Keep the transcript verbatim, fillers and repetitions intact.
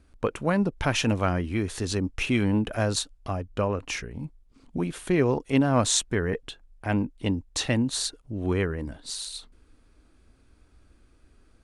But when the passion of our youth is impugned as idolatry, we feel in our spirit an intense weariness.